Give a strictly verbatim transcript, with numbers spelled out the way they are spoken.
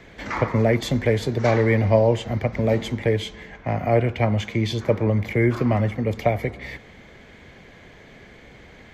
putting lights in place at the Ballerina Halls and putting lights in place uh, out of Thomas Keys that will improve the management of traffic.